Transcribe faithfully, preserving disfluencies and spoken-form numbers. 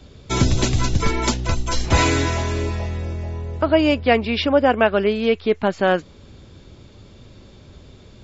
آقای گنجی، شما در مقاله‌ای که پس از